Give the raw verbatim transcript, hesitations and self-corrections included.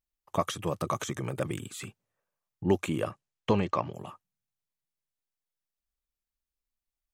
kaksituhattakaksikymmentäviisi. Lukija Toni Kamula.